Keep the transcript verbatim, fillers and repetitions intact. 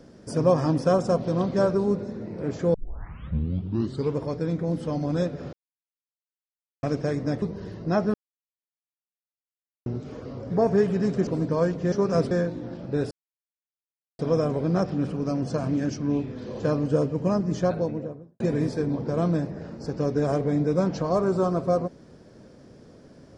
اصطلاح همسر ثبت نام کرده بود شو اصطلاح به خاطر اینکه اون سامانه هر تایید نکرد نداره با پیگیری که کمیته هایی که شد از به اصطلاح در واقع نتونسته بودن اون سهمیه‌شون رو جلب و جذب بکنن. دیشب با مجوز که رئیس محترم ستاد اربعین دادن چهار هزار نفر